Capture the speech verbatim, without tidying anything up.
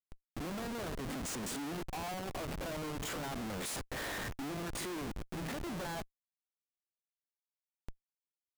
Remember our differences. We all are fellow travelers. Number two, because of that,